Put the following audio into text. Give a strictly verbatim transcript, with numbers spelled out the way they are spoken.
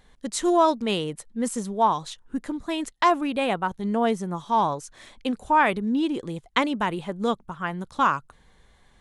The two old maids, Missus Walsh, who complained every day about the noise in the halls, inquired immediately if anybody had looked behind the clock.